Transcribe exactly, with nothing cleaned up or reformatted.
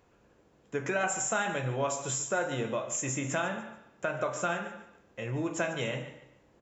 The class assignment was to study about C C Tan, Tan Tock San, and Wu Zhanyan.